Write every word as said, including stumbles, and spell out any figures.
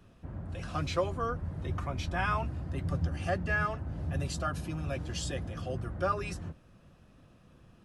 They hunch over, they crunch down, they put their head down, and they start feeling like they're sick. They hold their bellies.